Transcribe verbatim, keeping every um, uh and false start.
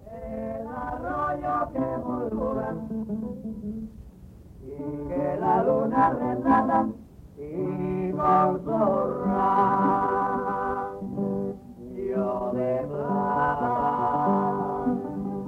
El arroyo que murmura y que la luna retrata y consorra, yo de plata